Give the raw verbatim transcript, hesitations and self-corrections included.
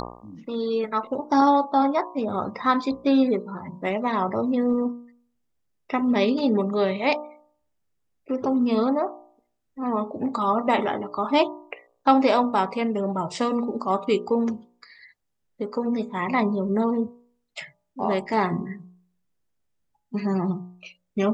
Thì nó cũng to, to nhất thì ở Tham City thì phải vé vào đâu như trăm mấy nghìn một người ấy, tôi không nhớ nữa. Nhưng mà cũng có đại loại là có hết. Không thì ông vào Thiên Đường Bảo Sơn cũng có thủy cung. Thủy cung thì khá là nhiều nơi. Với Ờ, cả ừ, nếu